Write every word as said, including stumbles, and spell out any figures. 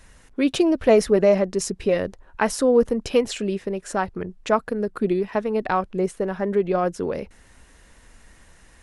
Reaching the place where they had disappeared, I saw with intense relief and excitement Jock and the kudu having it out less than a hundred yards away.